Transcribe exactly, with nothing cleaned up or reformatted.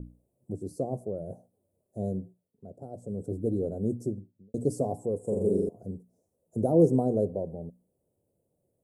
which is software, and my passion, which was video, and I need to make a software for video. And, and that was my light bulb moment.